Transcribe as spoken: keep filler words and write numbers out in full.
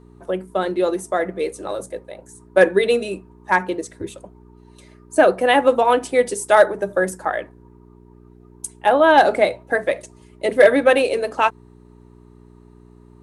like fun, do all these spar debates and all those good things. But reading the packet is crucial. So can I have a volunteer to start with the first card? Ella, okay, perfect. And for everybody in the class,